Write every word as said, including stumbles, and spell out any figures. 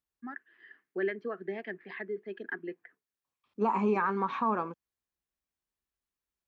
أحمر والّا أنتِ واخداها كان في حد ساكن قبلِك؟ لأ هي على المحارة مش